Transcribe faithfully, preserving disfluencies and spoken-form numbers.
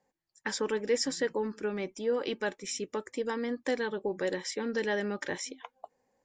A su regreso se comprometió y participó activamente en la recuperación de la democracia.